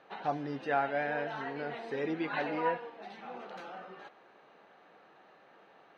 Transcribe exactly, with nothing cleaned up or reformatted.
हम नीचे आ गए हैं, हमने शेरी भी खा ली है।